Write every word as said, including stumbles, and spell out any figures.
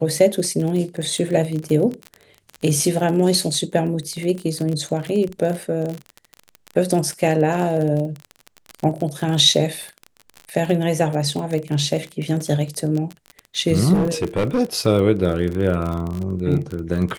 recette ou sinon ils peuvent suivre la vidéo. Et si vraiment ils sont super motivés, qu'ils ont une soirée, ils peuvent, euh, peuvent dans ce cas-là euh, rencontrer un chef, faire une réservation avec un chef qui vient directement chez Mmh, eux. c'est pas bête ça, ouais, d'arriver à de- Mm. de- d'inclure